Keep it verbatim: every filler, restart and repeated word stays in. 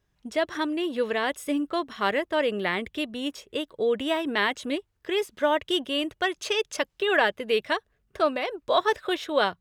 जब हमने युवराज सिंह को भारत और इंग्लैंड के बीच एक ओडीआई मैच में क्रिस ब्रॉड की गेंद पर छह छक्के उड़ाते देखा तो मैं बहुत खुश हुआ।